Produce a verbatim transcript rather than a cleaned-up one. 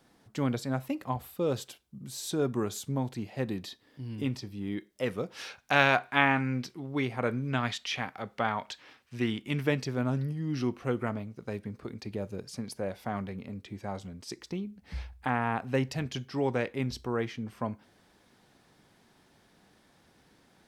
joined us in, I think, our first Cerberus multi-headed mm. interview ever. Uh, and we had a nice chat about the inventive and unusual programming that they've been putting together since their founding in two thousand sixteen. Uh, they tend to draw their inspiration from